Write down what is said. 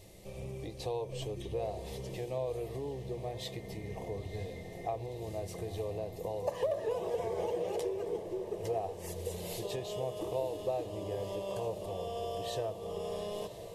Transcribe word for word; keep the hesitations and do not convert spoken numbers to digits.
بیتاب شد رفت کنار رود و مشک تیر خورده، عمومون از خجالت آب رفت. به چشمات خواب بر میگرده کاکا. شب